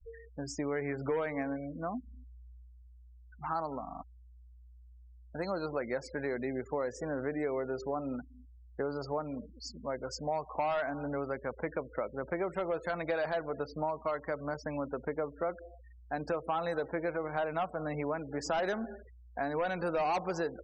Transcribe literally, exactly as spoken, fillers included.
and see where he's going, and then, you know, subhanAllah. I think it was just like yesterday or the day before, I seen a video where this one, there was this one, like a small car, and then there was like a pickup truck. The pickup truck was trying to get ahead, but the small car kept messing with the pickup truck, until finally the pickup truck had enough, and then he went beside him, and he went into the opposite